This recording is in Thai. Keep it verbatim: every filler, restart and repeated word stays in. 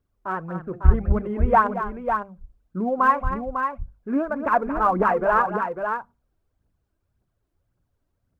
อ่านหนังสือพิมพ์วันนี้หรือยังหรือยังรู้ไหมรู้ไหมเรื่องมันกลายเป็นข่าวใหญ่ไปแล้วใหญ่ไปแล้ว